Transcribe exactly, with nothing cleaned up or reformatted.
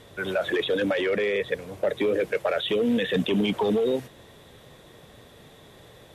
En las selecciones mayores, en unos partidos de preparación, me sentí muy cómodo.